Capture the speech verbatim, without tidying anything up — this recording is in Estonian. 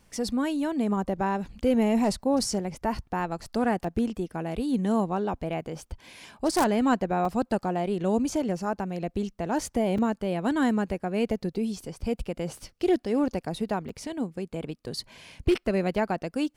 kaheksas mai on emadepäev. Teeme üheskoos selleks tähtpäevaks toreda pildigalerii Nõo valla peredest. Osale emadepäeva fotogalerii loomisel ja saada meile pilte laste, emade ja vanaemadega veedetud ühistest hetkedest. Kirjuta juurde ka südamlik sõnum või tervitus. Pilte võivad jagada kõik,